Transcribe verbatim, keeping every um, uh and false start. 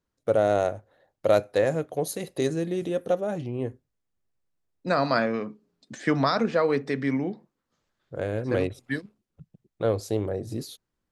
pra, pra Terra, com certeza ele iria pra Varginha. Não, mas eu- filmaram já o E T Bilu? É, Você não mas. viu? Não, sim, mas isso.